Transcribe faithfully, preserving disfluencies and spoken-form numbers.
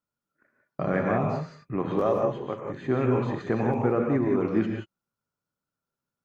Además, los datos, particiones o sistemas operativos del dispositivo